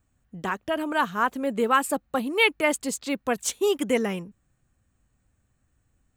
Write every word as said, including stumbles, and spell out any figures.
Doctor हमरा हाथमे देबासँ पहिने टेस्ट स्ट्रिप पर छींक देलनि।